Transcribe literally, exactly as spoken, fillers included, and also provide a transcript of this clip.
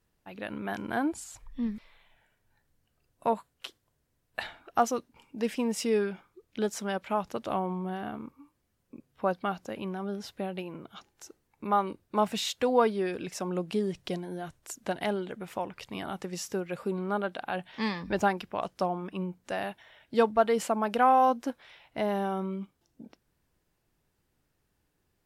än männens. Mm. Och alltså det finns ju lite som vi har pratat om eh, på ett möte innan vi spelade in, att man, man förstår ju liksom logiken i att den äldre befolkningen, att det finns större skillnader där mm. med tanke på att de inte jobbade i samma grad. Eh,